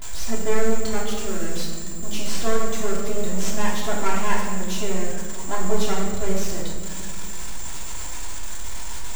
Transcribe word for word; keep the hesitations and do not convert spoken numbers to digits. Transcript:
I barely touched hers when she started to her feet and snatched up my hat from the chair on which I had placed it.